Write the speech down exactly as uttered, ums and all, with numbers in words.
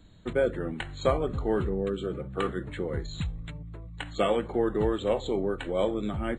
For bedroom, solid core doors are the perfect choice. Solid core doors also work well in the high